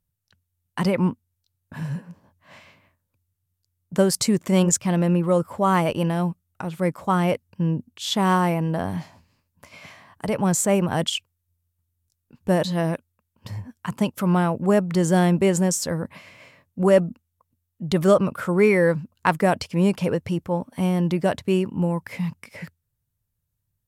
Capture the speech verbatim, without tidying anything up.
I didn't... Those two things kind of made me really quiet, you know? I was very quiet and shy, and uh, I didn't want to say much. But uh, I think for my web design business or web development career, I've got to communicate with people and do got to be more c- c-